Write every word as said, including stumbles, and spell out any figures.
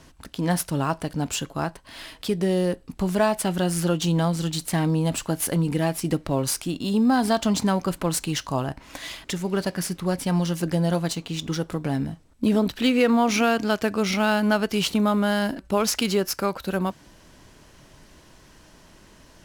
taki nastolatek na przykład, kiedy powraca wraz z rodziną, z rodzicami, na przykład z emigracji do Polski i ma zacząć naukę w polskiej szkole. Czy w ogóle taka sytuacja może wygenerować jakieś duże problemy? Niewątpliwie może, dlatego że nawet jeśli mamy polskie dziecko, które ma